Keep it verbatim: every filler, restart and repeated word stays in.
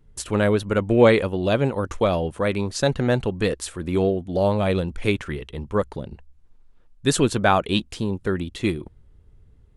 when I was but a boy of eleven or twelve, writing sentimental bits for the old Long Island Patriot in Brooklyn. This was about eighteen thirty-two.